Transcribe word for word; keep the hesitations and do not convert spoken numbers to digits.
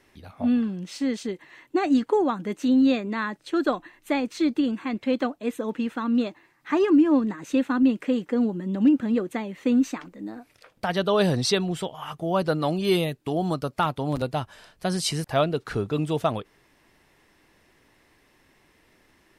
嗯，是是。那以过往的经验，那邱总在制定和推动 S O P 方面，还有没有哪些方面可以跟我们农民朋友在分享的呢？大家都会很羡慕说，哇，国外的农业多么的大，多么的大，但是其实台湾的可耕作范围